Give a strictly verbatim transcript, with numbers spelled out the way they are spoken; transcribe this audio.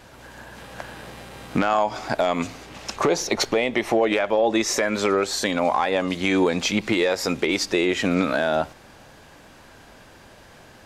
Now, um, Chris explained before, you have all these sensors, you know, I M U and G P S and base station. Uh,